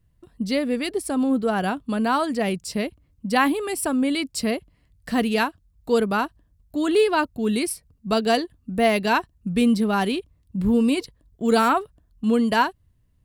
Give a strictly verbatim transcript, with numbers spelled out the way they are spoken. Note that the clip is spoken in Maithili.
जे विविध समूह द्वारा मनाओल जाइत छै जाहिमे सम्मिलित छै खरिया, कोरबा, कुली वा कुलिस, बगल, बैगा, बिन्झवारी, भूमिज, उराँव, मुण्डा।